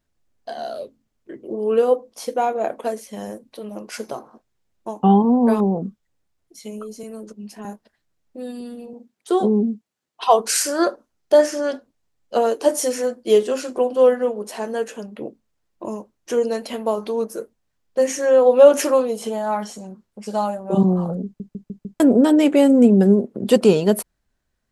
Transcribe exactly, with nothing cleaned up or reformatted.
呃，五六七八百块钱就能吃到。哦，然后哦，一星一星的中餐，嗯，就嗯好吃，但是呃，它其实也就是工作日午餐的程度，嗯，就是能填饱肚子。但是我没有吃过米其林二星，不知道有没有很好。嗯，那那那边你们就点一个菜。